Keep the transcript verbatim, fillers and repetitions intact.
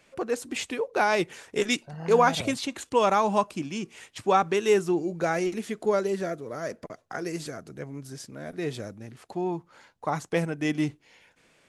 poder substituir o Guy. Ele, ah, eu acho que eles tinham que explorar o Rock Lee. Tipo, ah, beleza, o Guy, ele ficou aleijado lá. Epa, aleijado, né? Vamos dizer assim, não é aleijado, né? Ele ficou com as pernas dele